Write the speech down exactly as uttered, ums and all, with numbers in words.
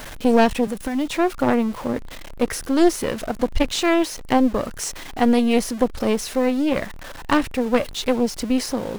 He left her the furniture of Garden Court, exclusive of the pictures and books, and the use of the place for a year, after which it was to be sold.